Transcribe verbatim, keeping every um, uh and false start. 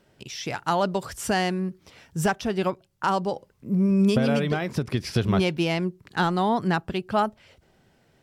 alebo chcem začať robiť, alebo... Ferrari mindset, keď chceš mať. Neviem, áno, napríklad.